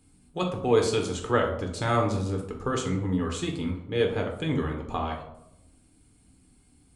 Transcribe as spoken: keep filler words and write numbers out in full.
What the boy says is correct. It sounds as if the person whom you are seeking may have had a finger in the pie.